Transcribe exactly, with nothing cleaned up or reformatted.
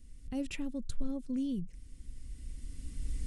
I have traveled twelve leagues.